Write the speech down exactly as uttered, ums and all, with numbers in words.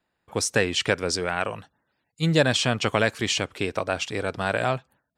Te is kedvező áron. Ingyenesen csak a legfrissebb két adást éred már el,